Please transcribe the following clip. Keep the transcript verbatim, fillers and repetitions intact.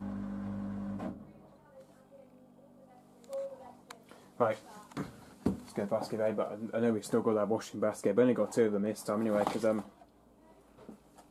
Right, let's get a basket made, but I know we've still got that washing basket. I've only got two of them this time anyway, because um,